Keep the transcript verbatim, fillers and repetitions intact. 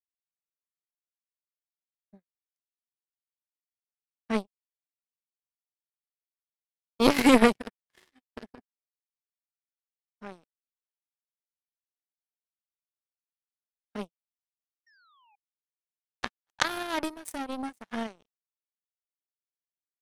うん。はい。いやいやいや。はい。はい。あ、ああ、ありますあります。はい。